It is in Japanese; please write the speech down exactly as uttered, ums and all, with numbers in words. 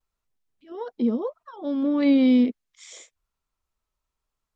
よ嫌な思い